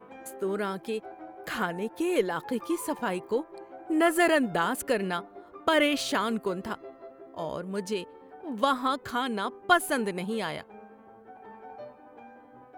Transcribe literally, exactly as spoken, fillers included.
Restaurant के खाने के इलाके की सफाई को नजरअंदाज करना परेशान कुन था और मुझे वहां खाना पसंद नहीं आया।